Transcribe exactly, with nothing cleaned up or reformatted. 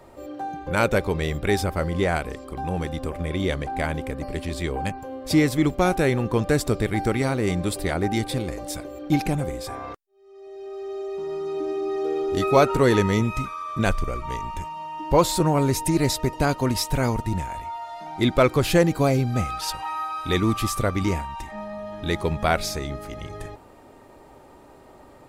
Nata come impresa familiare col nome di Torneria Meccanica di Precisione, si è sviluppata in un contesto territoriale e industriale di eccellenza, il canavese. I quattro elementi, naturalmente, possono allestire spettacoli straordinari. Il palcoscenico è immenso, le luci strabilianti, le comparse infinite.